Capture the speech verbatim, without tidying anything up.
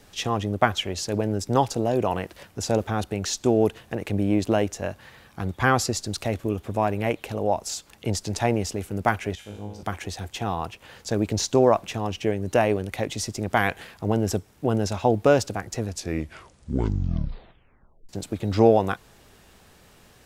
charging the batteries, so when there's not a load on it, the solar power is being stored and it can be used later. And the power system's capable of providing eight kilowatts instantaneously from the batteries as long as the batteries have charge. So we can store up charge during the day when the coach is sitting about, and when there's a, when there's a whole burst of activity, when we can draw on that